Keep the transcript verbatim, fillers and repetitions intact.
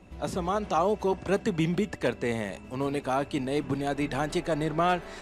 असमानताओं को प्रतिबिंबित करते हैं। उन्होंने कहा कि नए बुनियादी ढांचे का निर्माण